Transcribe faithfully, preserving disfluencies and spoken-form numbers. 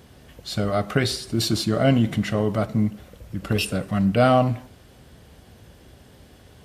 So I press, this is your only control button, you press that one down,